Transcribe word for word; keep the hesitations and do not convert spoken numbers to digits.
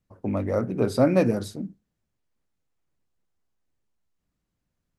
aklıma geldi de sen ne dersin?